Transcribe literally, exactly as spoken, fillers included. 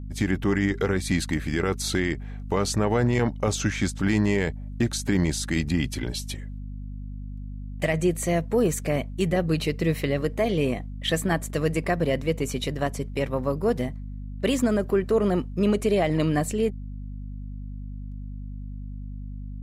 территории Российской Федерации по основаниям осуществления экстремистской деятельности. Традиция поиска и добычи трюфеля в Италии шестнадцатого декабря две тысячи двадцать первого года признана культурным нематериальным наследием